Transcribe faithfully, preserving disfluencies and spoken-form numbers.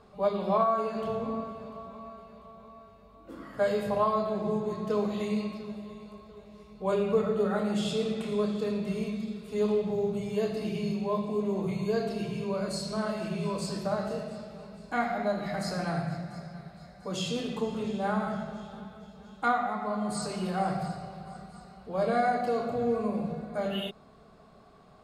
والغاية فإفراده بالتوحيد والبعد عن الشرك والتنديد في ربوبيته وألوهيته وأسمائه وصفاته أعلى الحسنات، والشرك بالله أعظم السيئات. ولا تكون